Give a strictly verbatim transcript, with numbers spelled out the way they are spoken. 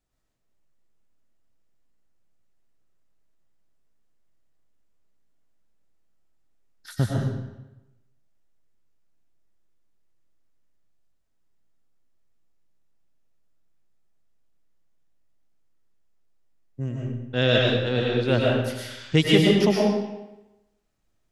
Hmm, evet, evet güzel. Peki bu çok